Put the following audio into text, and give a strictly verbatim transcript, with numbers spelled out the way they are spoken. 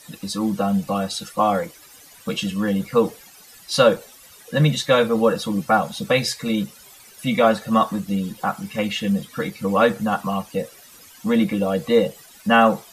is all done via Safari, which is really cool. So let me just go over what it's all about. So basically, if you guys come up with the application, it's pretty cool. Open App Market, really good idea. Now,